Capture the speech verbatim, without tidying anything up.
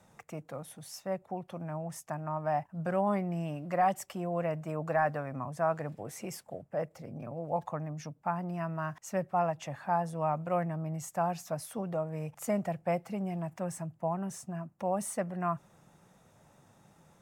To su sve kulturne ustanove, brojni gradski uredi u gradovima u Zagrebu, u Sisku, u Petrinji, u okolnim županijama, sve palače Hazua, brojna ministarstva, sudovi, centar Petrinje, na to sam ponosna posebno.